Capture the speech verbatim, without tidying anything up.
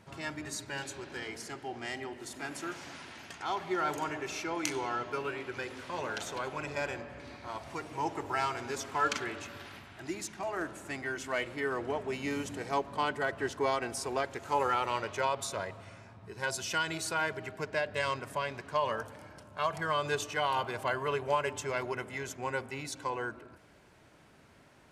Can be dispensed with a simple manual dispenser. Out here I wanted to show you our ability to make colors, so I went ahead and uh, put Mocha Brown in this cartridge. And these colored fingers right here are what we use to help contractors go out and select a color out on a job site. It has a shiny side, but you put that down to find the color. Out here on this job, if I really wanted to, I would have used one of these colored